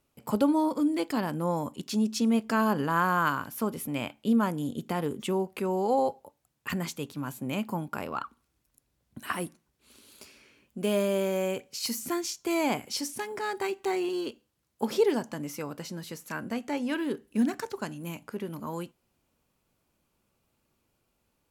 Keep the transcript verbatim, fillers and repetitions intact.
子供を産んでからのいちにちめから、そうですね、今に至る状況を話していきますね、今回は。はい。で、出産して、出産がだいたいお昼だったんですよ、私の出産。だいたい夜、夜中とかにね、来るのが多い。